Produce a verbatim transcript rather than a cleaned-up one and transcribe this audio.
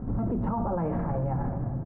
รับผิดชอบอะไรใครอ่ะ